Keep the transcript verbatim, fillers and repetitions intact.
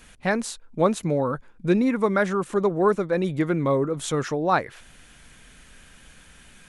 Hence, once more, the need of a measure for the worth of any given mode of social life.